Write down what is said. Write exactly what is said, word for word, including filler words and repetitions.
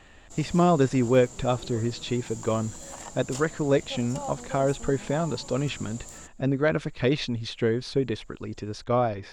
He smiled as he worked after his chief had gone, at the recollection of Kara's profound astonishment and the gratification he strove so desperately to disguise.